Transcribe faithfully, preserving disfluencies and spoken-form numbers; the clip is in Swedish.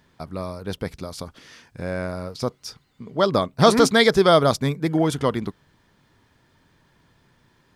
jävla respektlösa. Eh, så att, well done. Höstens mm. negativa överraskning, det går ju såklart inte att